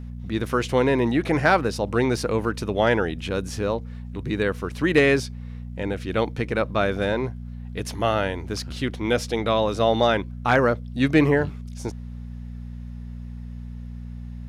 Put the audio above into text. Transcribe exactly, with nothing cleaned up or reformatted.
be the first one in, and you can have this. I'll bring this over to the winery, Judd's Hill. It'll be there for three days, and if you don't pick it up by then, it's mine. This cute nesting doll is all mine. Ira, you've been here since